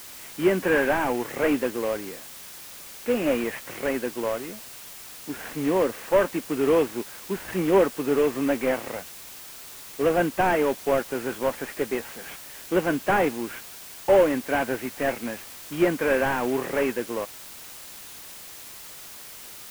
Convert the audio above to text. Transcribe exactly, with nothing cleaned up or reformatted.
e entrará o Rei da Glória. Quem é este Rei da Glória? O Senhor forte e poderoso, o Senhor poderoso na guerra. Levantai, ó portas, as vossas cabeças. Levantai-vos, ó entradas eternas, e entrará o Rei da Glória.